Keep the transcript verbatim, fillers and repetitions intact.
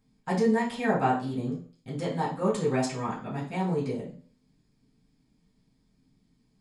I did not care about eating and did not go to the restaurant, but my family did.